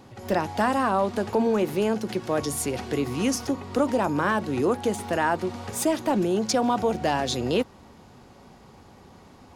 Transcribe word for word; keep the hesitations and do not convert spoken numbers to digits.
Tratar a alta como um evento que pode ser previsto, programado e orquestrado, certamente é uma abordagem